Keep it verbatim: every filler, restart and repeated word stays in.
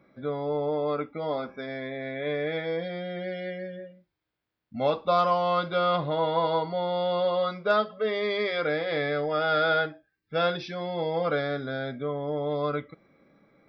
जोर को ते مطردهم تقبير وان فالشور الدور